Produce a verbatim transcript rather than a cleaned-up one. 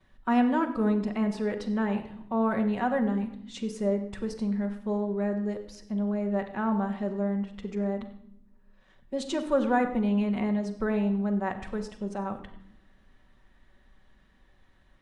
"I am not going to answer it tonight, or any other night," she said, twisting her full red lips in a way that Alma had learned to dread. Mischief was ripening in Anna's brain when that twist was out.